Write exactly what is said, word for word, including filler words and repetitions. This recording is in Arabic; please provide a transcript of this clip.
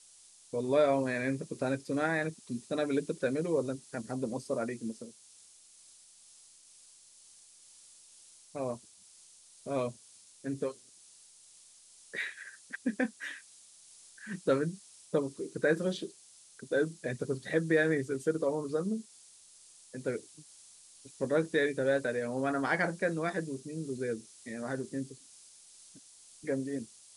والله اه يعني انت كنت عن اقتناع، يعني كنت مقتنع باللي انت بتعمله، ولا انت كان حد مؤثر عليك مثلا؟ اه. اه. انت. طب انت، طب كنت عايز تخش، كنت عايز يعني انت كنت بتحب يعني سلسلة عمر وسلمى؟ انت اتفرجت يعني، تابعت عليها؟ هو انا معاك على فكرة ان واحد واثنين لزاز، يعني واحد واثنين جامدين.